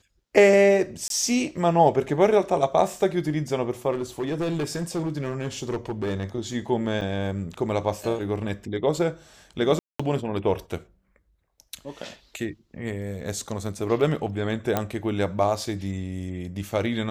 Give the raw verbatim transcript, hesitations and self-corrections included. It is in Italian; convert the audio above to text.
Eh, sì, ma no, perché poi in realtà la pasta che utilizzano per fare le sfogliatelle senza glutine non esce troppo bene, così come, come la pasta per i cornetti. Le cose, le cose buone sono le torte, Ok. che eh, escono senza problemi, ovviamente anche quelle a base di, di farina